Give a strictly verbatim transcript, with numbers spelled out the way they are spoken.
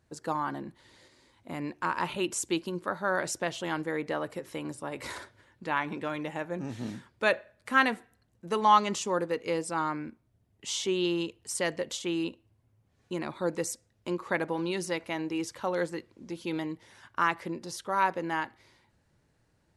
was gone. And and I, I hate speaking for her, especially on very delicate things like dying and going to heaven. Mm-hmm. But kind of the long and short of it is um, she said that she, you know, heard this incredible music and these colors that the human eye couldn't describe, and that